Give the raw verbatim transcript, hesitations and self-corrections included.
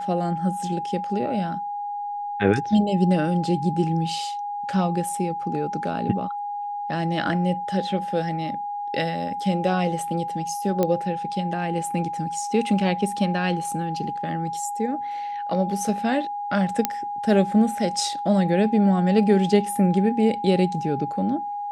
falan hazırlık yapılıyor ya. Evet. Kimin evine önce gidilmiş kavgası yapılıyordu galiba. Yani anne tarafı hani e, kendi ailesine gitmek istiyor. Baba tarafı kendi ailesine gitmek istiyor. Çünkü herkes kendi ailesine öncelik vermek istiyor. Ama bu sefer artık tarafını seç. Ona göre bir muamele göreceksin gibi bir yere gidiyordu konu.